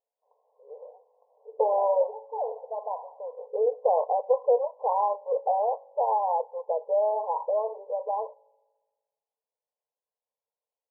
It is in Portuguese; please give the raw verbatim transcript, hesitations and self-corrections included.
Então, é porque no caso, essa da guerra é amiga da